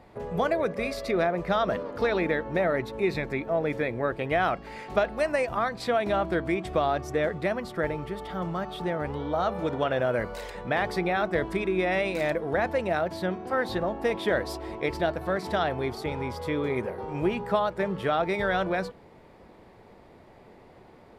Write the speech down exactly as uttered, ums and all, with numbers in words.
Wonder what these two have in common. Clearly their marriage isn't the only thing working out. But when they aren't showing off their beach bods, they're demonstrating just how much they're in love with one another, maxing out their P D A and repping out some personal pictures. It's not the first time we've seen these two either. We caught them jogging around West